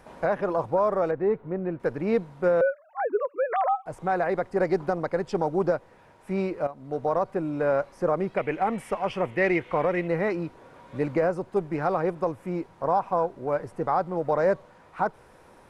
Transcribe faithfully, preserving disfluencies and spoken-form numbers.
اخر الاخبار لديك من التدريب، اسماء لعيبه كتيره جدا ما كانتش موجوده في مباراه السيراميكا بالامس. اشرف داري القرار النهائي للجهاز الطبي، هل هيفضل في راحه واستبعاد من المباريات حتى